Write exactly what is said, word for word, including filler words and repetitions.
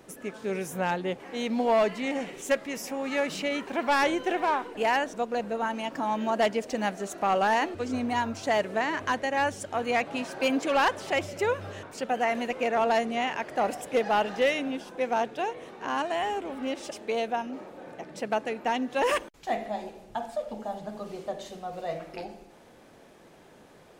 Z tych, którzy znali. I młodzi zapisują się i trwa, i trwa. Ja w ogóle byłam jako młoda dziewczyna w zespole, później miałam przerwę, a teraz od jakichś pięciu lat, sześciu, przypadają mi takie role nie aktorskie bardziej niż śpiewacze, ale również śpiewam. Jak trzeba, to i tańczę. Czekaj, a co tu każda kobieta trzyma w ręku?